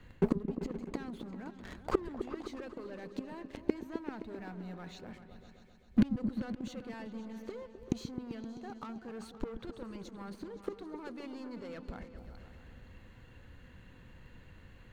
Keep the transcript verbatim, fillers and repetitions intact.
Okulu bitirdikten sonra kuyumcuya çırak olarak girer ve zanaat öğrenmeye başlar. bin dokuz yüz altmışa geldiğimizde işinin yanında Ankara Spor Toto Mecmuası'nın foto muhabirliğini de yapar.